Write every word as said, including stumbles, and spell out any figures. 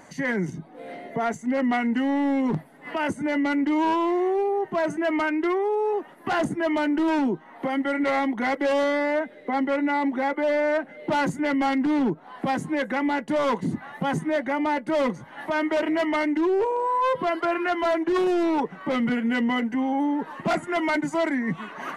Pasne Mandu, Pasne Mandu, Pasne Mandu, Pasne Mandu, Pambernam Gabe, Pambernam Gabe, Pasne Mandu, Pasne Gamma Talks, Pasne Gamma Talks, Pamberne Mandu, Pamberne Mandu, Pamberne Mandu, Pasne Mandu, sorry.